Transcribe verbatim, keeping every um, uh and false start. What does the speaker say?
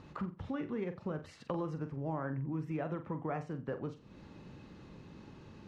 completely eclipsed Elizabeth Warren, who was the other progressive that was